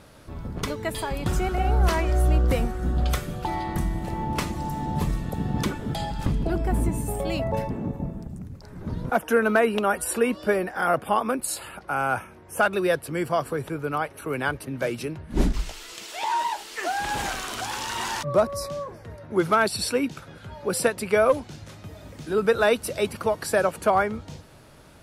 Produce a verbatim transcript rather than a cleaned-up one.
Lucas, are you chilling or are you sleeping? Lucas is asleep. After an amazing night's sleep in our apartment, uh, sadly we had to move halfway through the night through an ant invasion. But we've managed to sleep. We're set to go. A little bit late, eight o'clock set off time.